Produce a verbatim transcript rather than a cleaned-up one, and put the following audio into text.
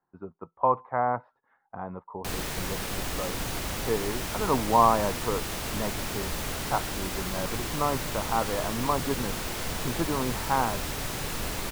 of the podcast, and of course they can listen to both too. I don't know why I put negative categories in there, but it's nice to have it, and my goodness, considering we had